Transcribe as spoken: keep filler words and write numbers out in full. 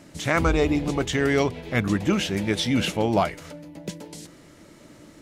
contaminating the material and reducing its useful life.